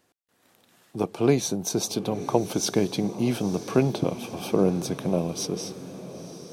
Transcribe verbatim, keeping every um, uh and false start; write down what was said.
The police insisted on confiscating even the printer for forensic analysis.